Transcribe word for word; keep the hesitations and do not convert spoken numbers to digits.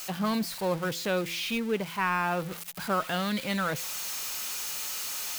homeschool her so she would have her own inner